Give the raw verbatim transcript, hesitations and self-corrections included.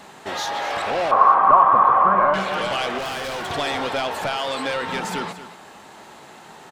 By Y O playing without fouling there against their